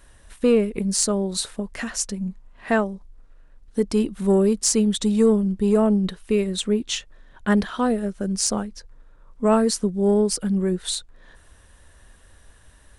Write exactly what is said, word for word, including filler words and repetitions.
fear in souls forecasting hell. The deep void seems to yawn beyond fear's reach, and higher than sight rise the walls and roofs.